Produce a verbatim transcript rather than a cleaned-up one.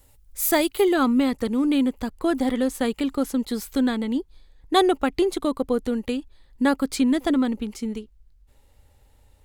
సైకిళ్ళు అమ్మే అతను నేను తక్కువ ధరలో సైకిల్ కోసం చూస్తున్నానని నన్ను పట్టించుకోకపోతుంటే నాకు చిన్నతనమనిపించింది.